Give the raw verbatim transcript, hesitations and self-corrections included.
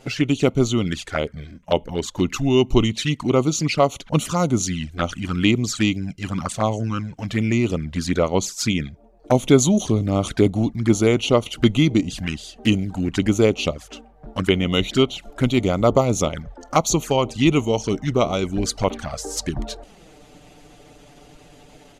unterschiedlicher Persönlichkeiten, ob aus Kultur, Politik oder Wissenschaft, und frage sie nach ihren Lebenswegen, ihren Erfahrungen und den Lehren, die sie daraus ziehen. Auf der Suche nach der guten Gesellschaft begebe ich mich in gute Gesellschaft. Und wenn ihr möchtet, könnt ihr gern dabei sein. Ab sofort jede Woche überall, wo es Podcasts gibt.